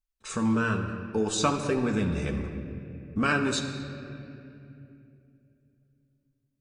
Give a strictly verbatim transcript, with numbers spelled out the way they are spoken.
From man, or something within him. Man is